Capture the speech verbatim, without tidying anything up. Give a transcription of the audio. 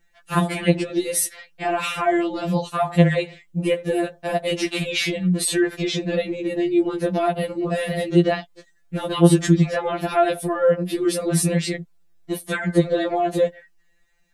How can I do this at a higher level? How can I get the uh, education, the certification that I needed? And you went about and, and did that. Now, that was the two things I wanted to highlight for our viewers and listeners here. The third thing that I wanted to